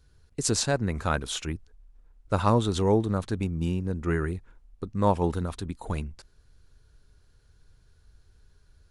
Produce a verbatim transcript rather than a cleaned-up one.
It's a saddening kind of street. The houses are old enough to be mean and dreary, but not old enough to be quaint.